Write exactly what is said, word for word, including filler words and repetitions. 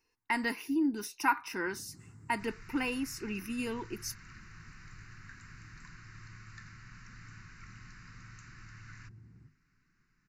and the Hindu structures at the place reveal its